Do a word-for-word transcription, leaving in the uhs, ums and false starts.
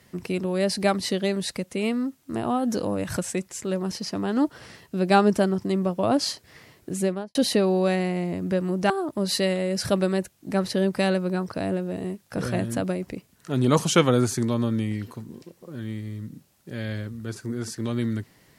כאילו, יש גם שירים שקטים מאוד, או יחסית למה ששמענו, וגם את הנותנים בראש. זה משהו שהוא אה, במודע, או שיש לך באמת גם שירים כאלה וגם כאלה, וככה יצא ב-אי פי? אני לא חושב על איזה סגנון אני... אני אה, באיזה סגנון אני